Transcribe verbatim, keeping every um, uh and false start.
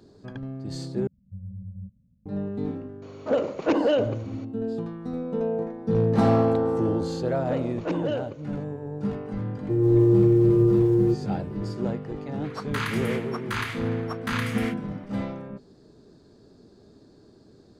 Disturb. Fool said I, you do not know. Silence like a cancer grows.